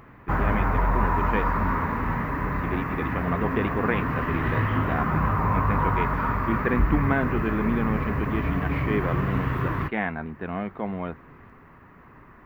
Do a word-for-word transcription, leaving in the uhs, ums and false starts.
Effettivamente, ma comunque c'è, si verifica diciamo, una doppia ricorrenza per il Sudafrica, nel senso che il trentuno maggio del millenovecentodieci nasceva l'Unione Sudafricana all'interno del Commonwealth